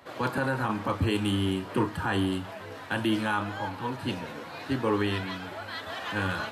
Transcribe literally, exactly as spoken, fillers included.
วัฒนธรรมประเพณีตรุษไทยอันดีงามของท้องถิ่นที่บริเวณ